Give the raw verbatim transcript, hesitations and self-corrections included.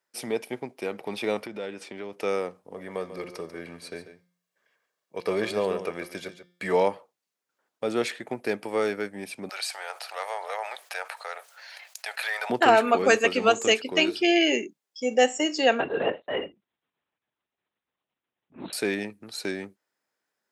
Conhecimento vem com o tempo. Quando chegar na tua idade, assim, já vou estar alguém maduro, talvez, não sei. Ou talvez não, né? Talvez esteja pior. Mas eu acho que com o tempo vai, vai vir esse amadurecimento. Leva, leva muito tempo, cara. Tenho que ler ainda um montão Ah, de uma coisa, coisa que fazer um montão você de que tem coisa. que, que decidir amadurecer. Não sei, não sei.